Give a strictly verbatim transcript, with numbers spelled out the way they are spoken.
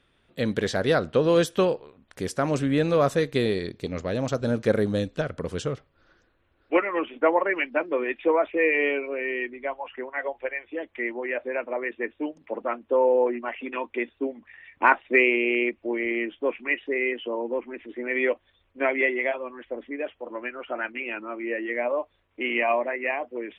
empresarial. Todo esto que estamos viviendo hace que, que nos vayamos a tener que reinventar, profesor. Bueno, nos estamos reinventando. De hecho, va a ser, eh, digamos, que una conferencia que voy a hacer a través de Zoom. Por tanto, imagino que Zoom hace, pues, dos meses o dos meses y medio no había llegado a nuestras vidas, por lo menos a la mía no había llegado. Y ahora ya, pues,